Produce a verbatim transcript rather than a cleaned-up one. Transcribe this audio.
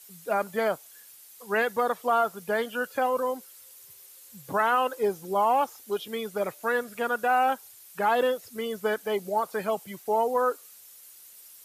Um, yeah, red butterfly is the danger totem. Brown is loss, which means that a friend's gonna die. Guidance means that they want to help you forward.